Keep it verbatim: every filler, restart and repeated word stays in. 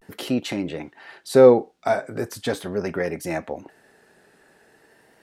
key changing. So uh, that's just a really great example.